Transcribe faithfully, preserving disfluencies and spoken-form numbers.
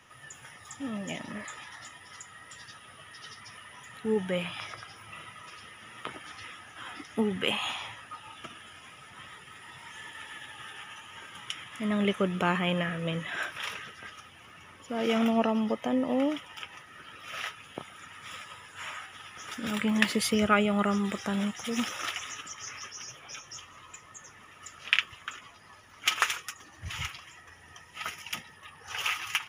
Ayan. Ube. Ube. Yan ang likod bahay namin. Sayang ng rambutan, oh. Laging nasisira yung rambutan ko.